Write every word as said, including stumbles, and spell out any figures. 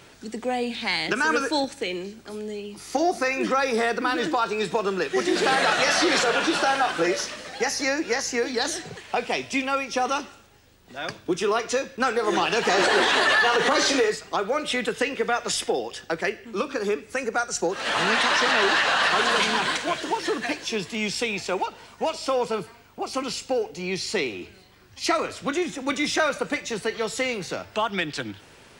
With the grey hair, the man with the fourth in on the... Fourth in, grey hair, the man who's biting his bottom lip. Would you stand up? Yes, you, sir. Would you stand up, please? Yes, you. Yes, you. Yes. OK, do you know each other? No. Would you like to? No, never mind. OK. Now, the question is, I want you to think about the sport, OK? Look at him, think about the sport. And you touch your nose. What, what sort of pictures do you see, sir? What, what, sort of, what sort of sport do you see? Show us. Would you, would you show us the pictures that you're seeing, sir? Badminton.